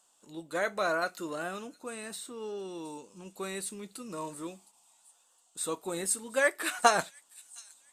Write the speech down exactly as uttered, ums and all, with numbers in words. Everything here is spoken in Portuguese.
Lugar barato lá eu não conheço, não conheço muito não, viu? Eu só conheço lugar caro.